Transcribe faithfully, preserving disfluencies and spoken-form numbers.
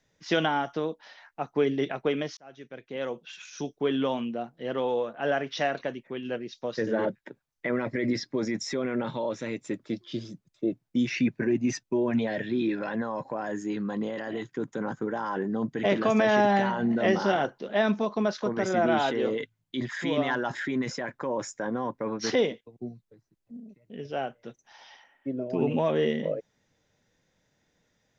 A, quelli, a quei messaggi perché ero su quell'onda, ero alla ricerca di quelle risposte. Esatto, è una predisposizione, una cosa che se ti, ci, se ti ci predisponi arriva, no? Quasi in maniera del tutto naturale, non perché è la come, stai cercando, esatto, ma è un po' come ascoltare come la radio. Dice, il fine wow. alla fine si accosta, no? Proprio perché sì, comunque, esatto. Tu muovi... Poi.